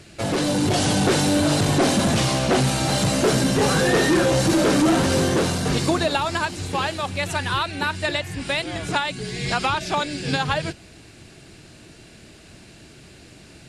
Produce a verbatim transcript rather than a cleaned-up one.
Die gute Laune hat sich vor allem auch gestern Abend nach der letzten Band gezeigt. Da war schon eine halbe